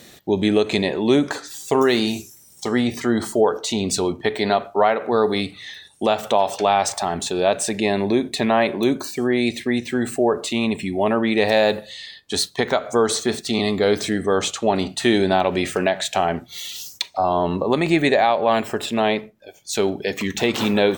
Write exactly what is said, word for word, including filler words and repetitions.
We'll be looking at Luke three, three through fourteen. So we're picking up right where we left off last time. So that's, again, Luke tonight, Luke three, three through fourteen. If you want to read ahead, just pick up verse fifteen and go through verse twenty-two, and that'll be for next time. Um, but let me give you the outline for tonight. So if you're taking notes,